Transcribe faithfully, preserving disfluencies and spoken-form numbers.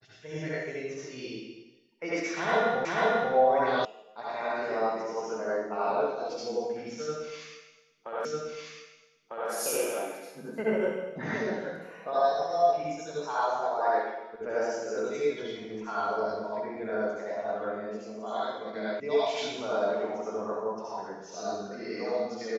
favorite thing to eat. It's kind of, kind of boring. I kind of feel like it's also very valid. I just love pizza. Pizza. I'm so bad. But I feel like pizza just has that like versatility, which you can have and not be gonna get over it sometimes. Like, the options there, if you want to run topics, and you want to